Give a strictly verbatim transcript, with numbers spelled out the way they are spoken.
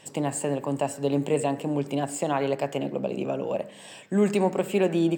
in essere nel contesto delle imprese anche multinazionali e le catene globali di valore. L'ultimo profilo di, di